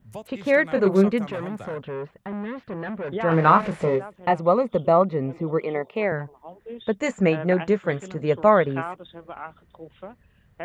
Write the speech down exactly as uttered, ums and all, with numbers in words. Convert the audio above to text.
She cared for the wounded German soldiers and nursed a number of German officers, as well as the Belgians who were in her care. But this made no difference to the authorities.